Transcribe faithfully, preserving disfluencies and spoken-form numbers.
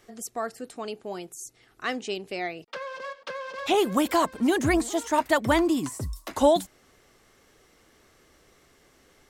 The Sparks with twenty points. I'm Jane Ferry. Hey, wake up! New drinks just dropped at Wendy's. Cold